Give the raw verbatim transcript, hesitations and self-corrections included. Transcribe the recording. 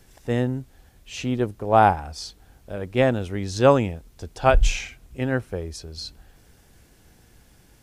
thin sheet of glass that again is resilient to touch interfaces.